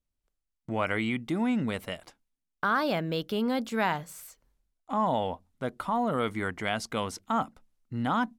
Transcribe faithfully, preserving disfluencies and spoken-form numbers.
What are you doing with it? I am making a dress. Oh, the collar of your dress goes up, not